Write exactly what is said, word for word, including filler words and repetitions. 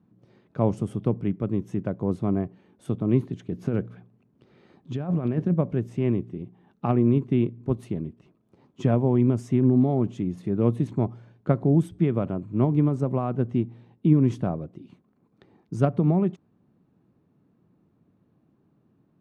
kao što su to pripadnici takozvane sotonističke crkve. Đavla ne treba precijeniti, ali niti podcijeniti. Đavao ima silnu moć i svjedoci smo kako uspijeva nad mnogima zavladati i uništavati ih. Zato moleći